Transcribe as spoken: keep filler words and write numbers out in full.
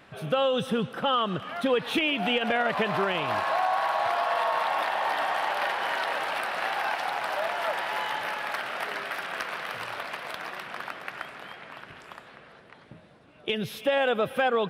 those who come to achieve the American dream. Instead of a federal